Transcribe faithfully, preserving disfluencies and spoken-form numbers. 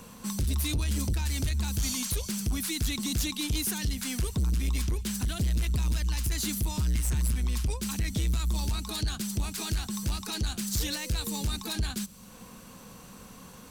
The way you carry make her feel it too. We feel jiggy jiggy inside living room. I be the group. I don't make her wet like say she fall inside swimming pool. I dey give her for one corner, one corner, one corner. She like her for one corner.